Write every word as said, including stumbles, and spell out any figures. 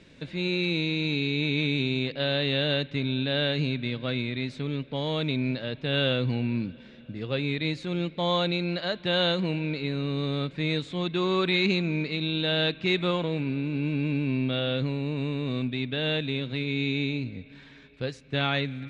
في آيات الله بغير سلطان أتاهم بغير سلطان أتاهم إن في صدورهم إلا كبر ما هم ببالغيه فاستعذ